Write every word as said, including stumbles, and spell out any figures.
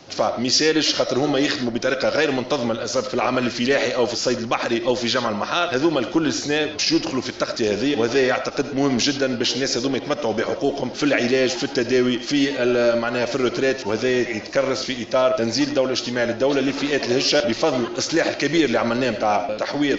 فمثالش خاطر هما يخدموا بطريقه غير منتظمه للاسف في العمل الفلاحي او في الصيد البحري او في جمع المحار، هذوما الكل سنه باش يدخلوا في التغطيه هذه، وهذا يعتقد مهم جدا باش الناس هذوما يتمتعوا بحقوقهم في العلاج في التداوي في معناها في الروتريت، وهذا يتكرس في اطار تنزيل الدوله الاجتماعي للدوله للفئات الهشه بفضل الاصلاح الكبير اللي عملناه نتاع تحوير